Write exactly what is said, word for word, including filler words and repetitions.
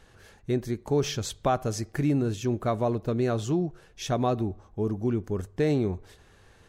Entre coxas, patas e crinas de um cavalo também azul, chamado Orgulho Portenho,